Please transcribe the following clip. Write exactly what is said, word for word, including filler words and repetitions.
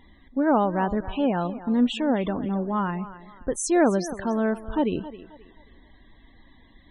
We're all rather pale, and I'm sure I don't know why, but Cyril is the color of putty.